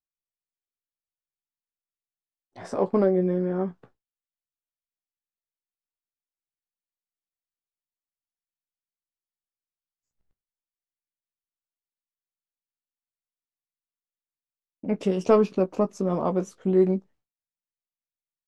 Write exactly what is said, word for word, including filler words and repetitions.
Das ist auch unangenehm, ja. Okay, ich glaube, ich bleibe trotzdem am Arbeitskollegen.